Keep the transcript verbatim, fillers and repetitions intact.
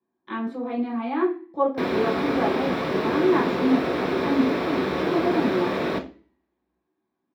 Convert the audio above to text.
आं सहायनो हाया हरखाब हौवाफोर जानो गोबां नारसिनो। आं बेखौ एसेबो मोजां मोना।